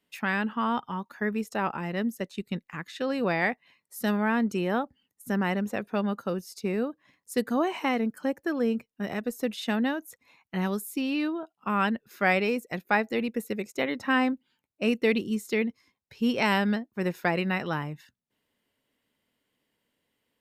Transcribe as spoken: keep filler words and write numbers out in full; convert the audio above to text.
Try on haul all curvy style items that you can actually wear. Some are on deal. Some items have promo codes too. So go ahead and click the link in the episode show notes, and I will see you on Fridays at five thirty Pacific Standard Time, eight thirty Eastern P M for the Friday Night Live.